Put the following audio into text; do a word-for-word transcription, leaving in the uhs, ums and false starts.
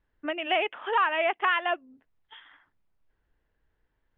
من لا يدخل علي ثعلب.